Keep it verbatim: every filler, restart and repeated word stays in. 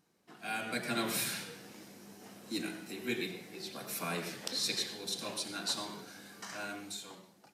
Um, but kind of, you know, it really is like five, six chords tops in that song. Um, so.